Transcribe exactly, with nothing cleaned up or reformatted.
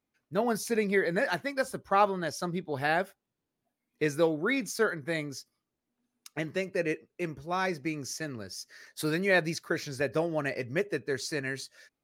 No one's sitting here. And th- I think that's the problem that some people have is they'll read certain things and think that it implies being sinless. So then you have these Christians that don't want to admit that they're sinners.